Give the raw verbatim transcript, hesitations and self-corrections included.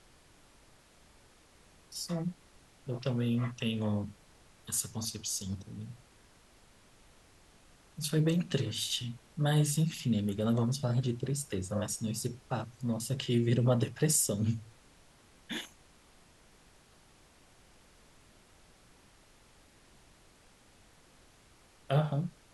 Sim, eu também tenho essa concepção também. Isso foi bem triste. Mas, enfim, amiga, não vamos falar de tristeza, mas senão esse papo, nossa, aqui vira uma depressão. Aham.